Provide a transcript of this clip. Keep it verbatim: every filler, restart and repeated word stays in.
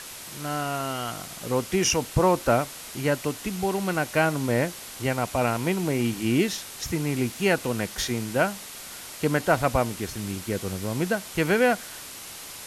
να ρωτήσω πρώτα για το τι μπορούμε να κάνουμε για να παραμείνουμε υγιείς στην ηλικία των εξήντα και μετά θα πάμε και στην ηλικία των εβδομήντα και βέβαια